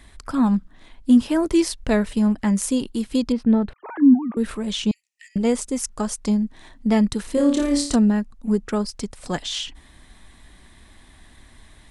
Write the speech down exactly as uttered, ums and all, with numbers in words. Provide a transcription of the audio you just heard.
Come, inhale this perfume and see if it is not refreshing and less disgusting than to fill your stomach with roasted flesh.